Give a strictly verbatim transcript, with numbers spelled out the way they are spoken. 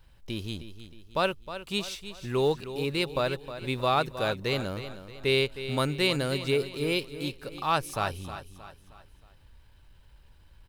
ही, पर किश लोक एह्दे पर विवाद करदे न ते मनदे न जे एह् इक हादसा ही।